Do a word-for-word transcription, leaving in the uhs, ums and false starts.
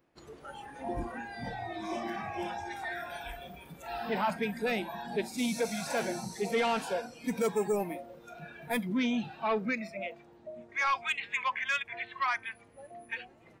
It has been claimed that C W seven is the answer to global warming. And we are witnessing it. We are witnessing what can only be described as, as